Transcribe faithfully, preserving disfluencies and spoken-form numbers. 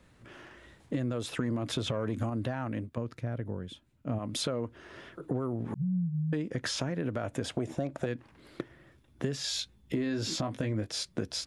in those three months has already gone down in both categories. Um, so we're really excited about this. We think that this is something that's that's